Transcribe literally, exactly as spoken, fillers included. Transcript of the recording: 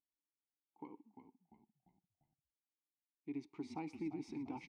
Quote, quote, quote, quote, quote. It is precisely this industrial